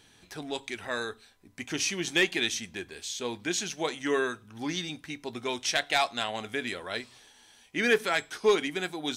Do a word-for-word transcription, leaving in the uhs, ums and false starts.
to look at her because she was naked as she did this. So this is what you're leading people to go check out now on a video, right? Even if I could, even if it was